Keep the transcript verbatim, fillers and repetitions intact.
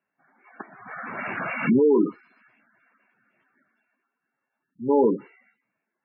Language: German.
null, null,